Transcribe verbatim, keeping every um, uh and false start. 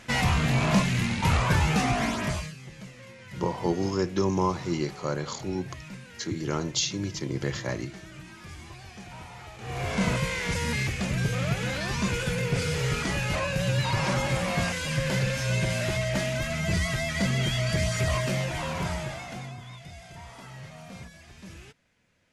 با حقوق دو ماه یک کار خوب تو ایران چی میتونی بخری؟